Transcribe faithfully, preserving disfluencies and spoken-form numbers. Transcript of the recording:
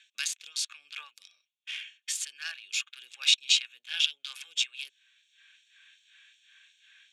beztroską drogą. Scenariusz, który właśnie się wydarzał, dowodził je...